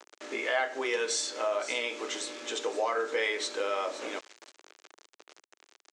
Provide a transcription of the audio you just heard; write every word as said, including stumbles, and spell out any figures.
the aqueous uh, ink, which is just a water-based, uh, you know,